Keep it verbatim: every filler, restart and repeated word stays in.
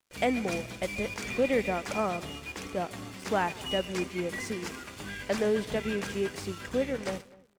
and more at twitter.com slash WGXC. And those W G X C Twitter